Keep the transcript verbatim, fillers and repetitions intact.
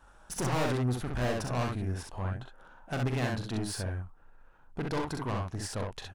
Mister Harding was prepared to argue this point, and began to do so, but Doctor Grantly stopped him.